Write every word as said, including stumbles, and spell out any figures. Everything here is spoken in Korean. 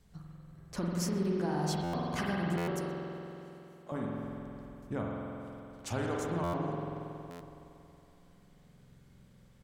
전 무슨 일인가 싶어 다가가 물었죠. 아니, 야, 자율학습은 안 하고?